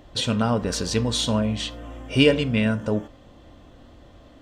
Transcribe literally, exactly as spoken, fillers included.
racional dessas emoções realimenta o